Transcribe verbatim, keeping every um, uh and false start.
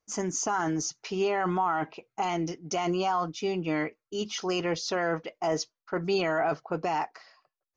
Robinson's sons, Pierre Marc and Daniel Junior each later served as Premier of Quebec.